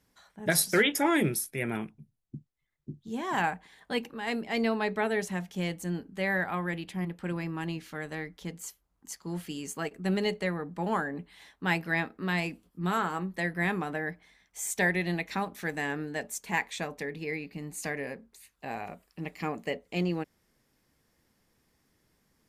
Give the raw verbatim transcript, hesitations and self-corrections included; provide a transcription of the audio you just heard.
That's That's three times the amount. yeah. Like my, I know my brothers have kids and they're already trying to put away money for their kids' school fees. Like the minute they were born, my grand my mom, their grandmother, started an account for them that's tax sheltered here. You can start a uh, an account that anyone